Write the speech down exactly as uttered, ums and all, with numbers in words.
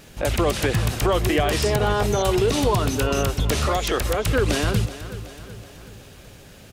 That broke the broke the ice. And on the little one, the, the crusher. The crusher, man.